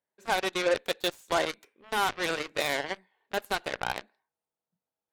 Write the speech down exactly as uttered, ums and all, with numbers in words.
how to do it, but just like not really there. That's not their vibe.